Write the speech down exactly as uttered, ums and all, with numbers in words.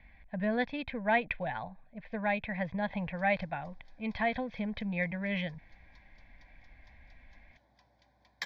Ability to write well, if the writer has nothing to write about, entitles him to mere derision.